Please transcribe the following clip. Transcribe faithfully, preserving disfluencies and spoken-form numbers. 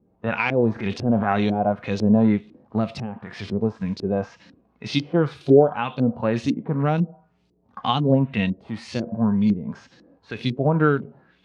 that I always get a ton of value out of, because I know you love tactics if you're listening to this, is you hear four outbound plays that you can run on LinkedIn to set more meetings. So if you've wondered,